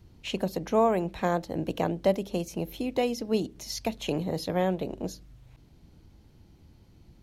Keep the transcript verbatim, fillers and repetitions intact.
She got a drawing pad and began dedicating a few days a week to sketching her surroundings.